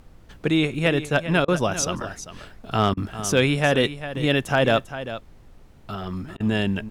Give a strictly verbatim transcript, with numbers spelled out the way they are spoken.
But he he had it. T- no, it was last no, summer. It was last summer. Um, um, so he had so it. He had it, he had it tied, up. Tied up. Um, and then